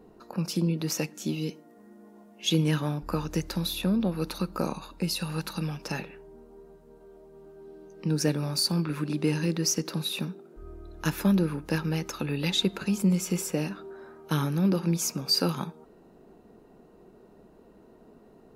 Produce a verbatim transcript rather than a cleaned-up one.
continue de s'activer, générant encore des tensions dans votre corps et sur votre mental. Nous allons ensemble vous libérer de ces tensions afin de vous permettre le lâcher-prise nécessaire à un endormissement serein.